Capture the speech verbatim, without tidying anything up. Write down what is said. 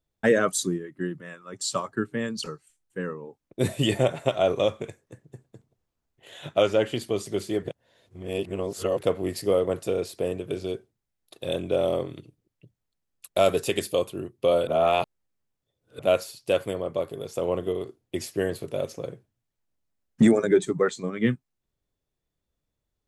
I absolutely agree, man. Like soccer fans are feral. Yeah, I love it. I was actually supposed to go see a band, you know, so a couple weeks ago I went to Spain to visit and um uh the tickets fell through, but uh that's definitely on my bucket list. I want to go experience what that's like. You want to go to a Barcelona game?